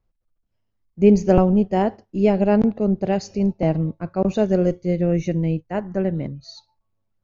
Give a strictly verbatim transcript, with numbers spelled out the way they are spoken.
Dins de la unitat hi ha gran contrast intern a causa de l'heterogeneïtat d'elements.